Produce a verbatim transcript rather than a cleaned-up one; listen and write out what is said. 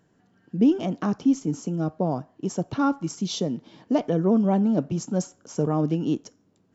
being an artist in Singapore is a tough decision let alone running a business surrounding it